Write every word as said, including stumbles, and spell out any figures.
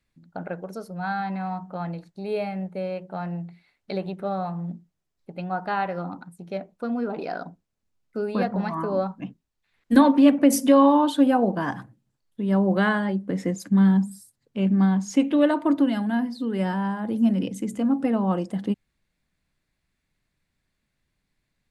con recursos humanos, con el cliente, con el equipo mm, que tengo a cargo, así que fue muy variado. ¿Tu Pues, día cómo wow. estuvo? No, bien, pues yo soy abogada. Soy abogada y pues es más, es más. Sí tuve la oportunidad una vez de estudiar ingeniería de sistemas, pero ahorita estoy